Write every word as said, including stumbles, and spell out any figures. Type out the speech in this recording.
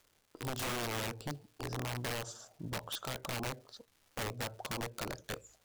Joe Rankin is a member of Boxcar Comics, a webcomic collective.